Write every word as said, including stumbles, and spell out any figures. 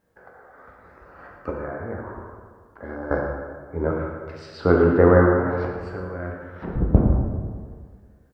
But uh, yeah, uh, you know, this is what the way we're at. So. Uh,